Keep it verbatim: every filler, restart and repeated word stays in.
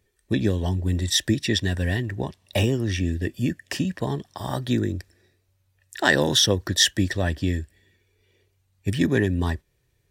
But your long-winded speeches never end. What ails you that you keep on arguing? I also could speak like you. If you were in my